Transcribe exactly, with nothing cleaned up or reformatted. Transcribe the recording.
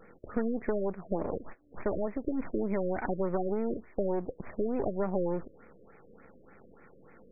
pre-drilled holes. So as you can see here, I've already filled three of the holes